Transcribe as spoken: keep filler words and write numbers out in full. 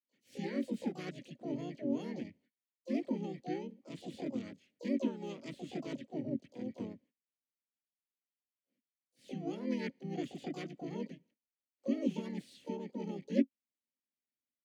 Se há sociedade que corrompe o homem, quem corrompeu a sociedade? Quem tornou a sociedade corrupta, então? Se o homem é puro, a sociedade corrompe, como os homens foram corrompidos?